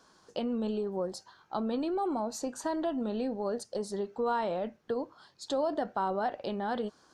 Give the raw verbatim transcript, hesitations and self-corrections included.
in millivolts. A minimum of six hundred millivolts is required to store the power in a